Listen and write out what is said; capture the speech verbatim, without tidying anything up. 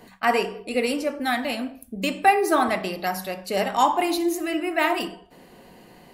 అదే ఇక్కడ ఏం చెప్తున్నా అంటే depends on the data structure operations will be vary.